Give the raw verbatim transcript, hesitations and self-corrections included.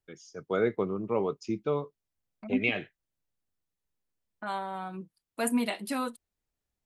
pues se puede con un robotcito, Ujú. genial. Am, pues mira, yo